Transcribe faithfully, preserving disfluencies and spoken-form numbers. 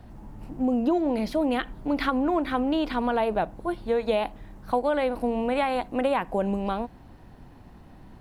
มึงยุ่งไงช่วงเนี้ยมึงทำนู่นทำนี่ทำอะไรแบบโอ้ยเยอะแยะเขาก็เลยคงไม่ได้ไม่ได้อยากกวนมึงมั้ง